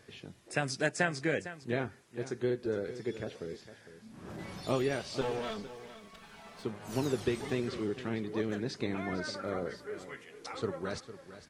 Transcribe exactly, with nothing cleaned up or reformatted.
Sounds that sounds good. Yeah, it's a good uh, it's a good catchphrase. Oh yeah, so um, so one of the big things we were trying to do in this game was uh, sort of rest